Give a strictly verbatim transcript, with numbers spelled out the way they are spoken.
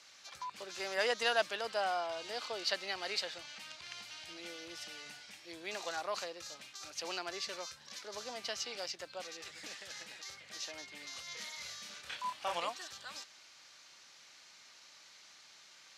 Porque me había tirado la pelota lejos y ya tenía amarilla yo. Y vino con la roja directo, la segunda amarilla y roja. ¿Pero por qué me eché así, cabecita de perro? Y ya me tiré. Vamos, ¿no?